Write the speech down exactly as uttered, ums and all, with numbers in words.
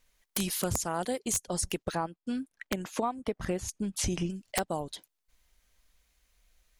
Die Fassade ist aus gebrannten, in Form gepressten Ziegeln erbaut.